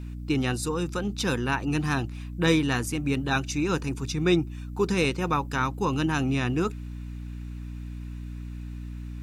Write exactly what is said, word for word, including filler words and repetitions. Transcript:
tiền nhàn rỗi vẫn trở lại ngân hàng. Đây là diễn biến đáng chú ý ở Thành phố Hồ Chí Minh. Cụ thể, theo báo cáo của Ngân hàng Nhà nước,